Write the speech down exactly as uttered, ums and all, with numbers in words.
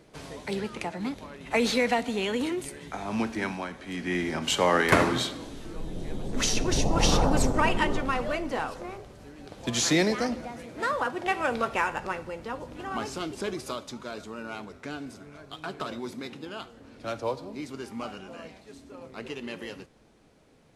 Are you with the government? Are you here about the aliens? I'm with the N Y P D. I'm sorry, I was... Whoosh, whoosh, whoosh. It was right under my window. Did you see anything? No, I would never look out at my window. You know, my I... son said he saw two guys running around with guns. I thought he was making it up. Can I talk to him? He's with his mother today. I get him every other...